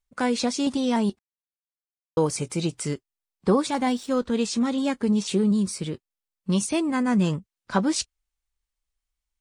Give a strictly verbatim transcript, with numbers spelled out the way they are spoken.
会社 シーディーアイ を設立。同社代表取締役に就任する。にせんななねん、株式